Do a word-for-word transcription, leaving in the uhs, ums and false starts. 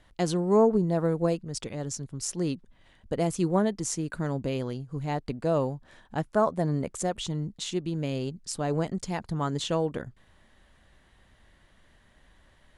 As a rule, we never wake Mister Edison from sleep, but as he wanted to see Colonel Bailey, who had to go, I felt that an exception should be made, so I went and tapped him on the shoulder.